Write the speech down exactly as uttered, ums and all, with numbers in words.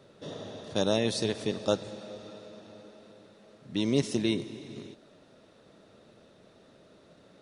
فلا يسرف في القتل بمثل